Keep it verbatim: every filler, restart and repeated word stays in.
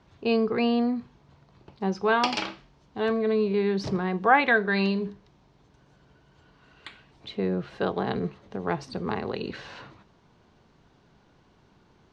in green as well. And I'm going to use my brighter green to fill in the rest of my leaf.